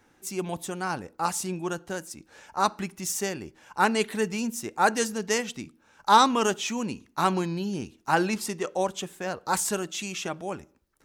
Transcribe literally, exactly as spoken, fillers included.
emoționale, a singurătății, a plictiselii, a necredinței, a deznădejdii, a amărăciunii, a mâniei, a lipsei de orice fel, a sărăciei și a bolii.